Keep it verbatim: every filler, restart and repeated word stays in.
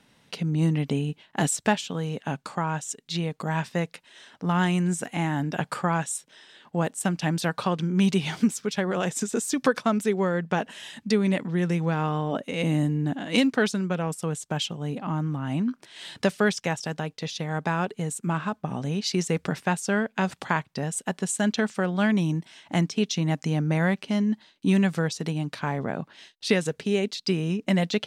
community, especially across geographic lines and across what sometimes are called mediums, which I realize is a super clumsy word, but doing it really well in in person, but also especially online. The first guest I'd like to share about is Maha Bali. She's a professor of practice at the Center for Learning and Teaching at the American University in Cairo. She has a P H D in education